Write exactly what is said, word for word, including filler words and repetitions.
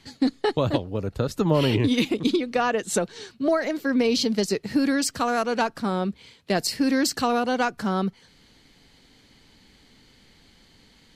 Well, what a testimony. you, you got it. So more information, visit Hooters Colorado dot com. That's Hooters Colorado dot com.